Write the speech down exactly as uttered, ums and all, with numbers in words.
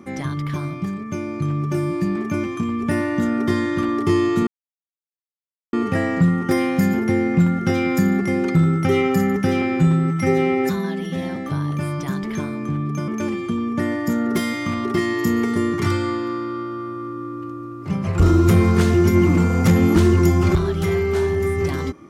dot com.